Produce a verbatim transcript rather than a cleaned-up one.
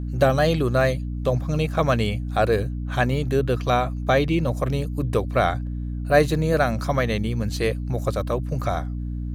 दानाय-लुनाय, दंफांनि खामानि आरो हानि दो-दोख्ला बायदि नखरनि उद्यगफ्रा रायजोनि रां खामायनायनि मोनसे मख'जाथाव फुंखा।